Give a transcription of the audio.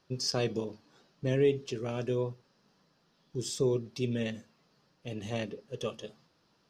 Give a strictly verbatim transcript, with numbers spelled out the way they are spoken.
Cybo married Gerardo Usodimare and had a daughter.